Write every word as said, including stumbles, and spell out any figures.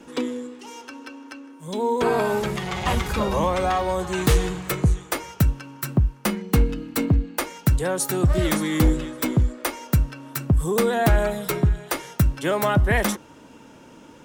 Oh, Echo. All I want is you, just to be with you. Oh yeah, you're my pet.